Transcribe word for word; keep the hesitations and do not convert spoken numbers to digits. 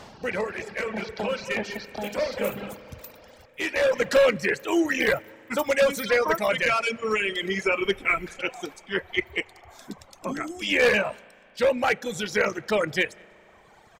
Bret Hart is out of this contest. Tatanka is out of the contest. Oh yeah, someone else is out of the contest. Got in the ring and he's out of the contest. That's great. Oh yeah, Shawn Michaels is out of the contest.